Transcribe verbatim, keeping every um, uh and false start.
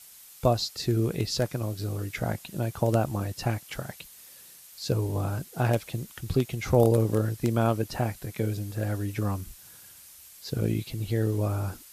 bus to a second auxiliary track, and I call that my attack track. So uh, I have con complete control over the amount of attack that goes into every drum. So you can hear uh,